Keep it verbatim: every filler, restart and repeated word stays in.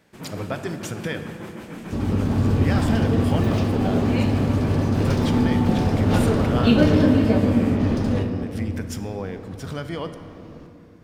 אבל באתם מפסנתר. זה נהיה אחרת, נכון? קצת שונה. מביא את עצמו, הוא צריך להביא עוד